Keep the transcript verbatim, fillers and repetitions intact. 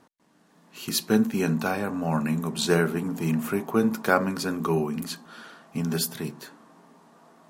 He spent the entire morning observing the infrequent comings and goings in the street.